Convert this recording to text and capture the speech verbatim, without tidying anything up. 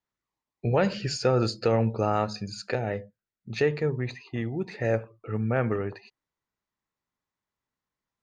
When he saw the storm clouds in the sky, Jacob wished he would have remembered him.